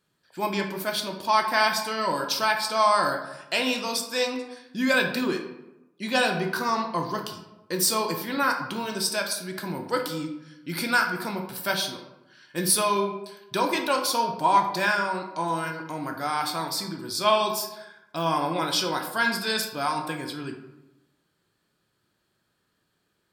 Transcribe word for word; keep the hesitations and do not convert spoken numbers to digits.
If you want to be a professional podcaster or a track star or any of those things, you got to do it. You got to become a rookie. And so if you're not doing the steps to become a rookie, you cannot become a professional. And so don't get so bogged down on, oh my gosh, I don't see the results. Um, I want to show my friends this, but I don't think it's really